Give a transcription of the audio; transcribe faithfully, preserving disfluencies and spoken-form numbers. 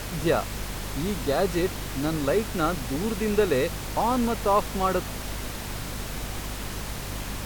ಸಾಧ್ಯ. ಈ ಗ್ಯಾಜೆಟ್ ನನ್ ಲೈಟ್ನ ದೂರ್ದಿಂದಲೇ ಆನ್ ಮತ್ ಆಫ್ ಮಾಡತ್